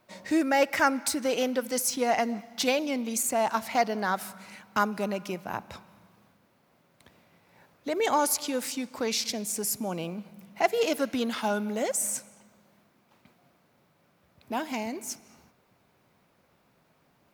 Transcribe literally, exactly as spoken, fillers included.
who may come to the end of this year and genuinely say, I've had enough, I'm going to give up. Let me ask you a few questions this morning. Have you ever been homeless? No hands.